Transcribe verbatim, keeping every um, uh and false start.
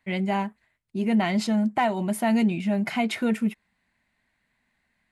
人家一个男生带我们三个女生开车出去。